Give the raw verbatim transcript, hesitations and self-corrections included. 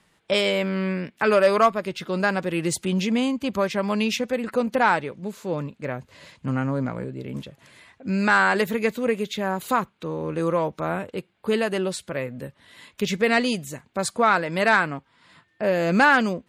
E, allora, Europa che ci condanna per i respingimenti, poi ci ammonisce per il contrario. Buffoni, grazie. Non a noi, ma voglio dire in genere. Ma le fregature che ci ha fatto l'Europa è quella dello spread, che ci penalizza. Pasquale, Merano, eh, Manu,